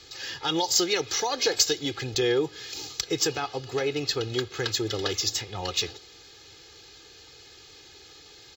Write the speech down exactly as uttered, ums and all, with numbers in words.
And lots of, you know, projects that you can do. It's about upgrading to a new printer with the latest technology.